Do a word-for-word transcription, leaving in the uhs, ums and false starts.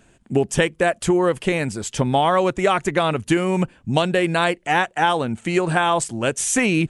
will take that tour of Kansas tomorrow at the Octagon of Doom, Monday night at Allen Fieldhouse. Let's see